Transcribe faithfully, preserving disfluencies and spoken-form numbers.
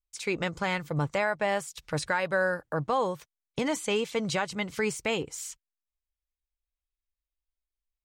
treatment plan from a therapist, prescriber, or both in a safe and judgment-free space.